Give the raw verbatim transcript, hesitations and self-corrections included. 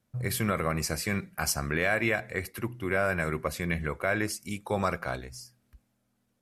Es una organización asamblearia estructurada en agrupaciones locales y comarcales.